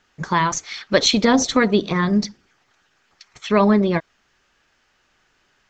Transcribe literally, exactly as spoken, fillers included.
class, but she does toward the end throw in the